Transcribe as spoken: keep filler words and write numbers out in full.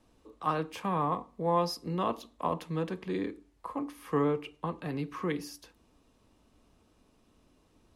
Altar was not automatically conferred on any priest.